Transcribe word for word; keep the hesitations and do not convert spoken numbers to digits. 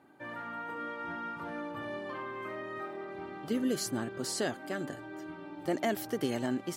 Du lyssnar på Sökandet, den elfte delen i